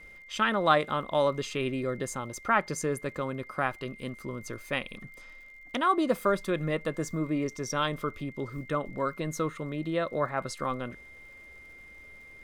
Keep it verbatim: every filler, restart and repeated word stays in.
shine a light on all of the shady or dishonest practices that go into crafting influencer fame. And I'll be the first to admit that this movie is designed for people who don't work in social media or have a strong understanding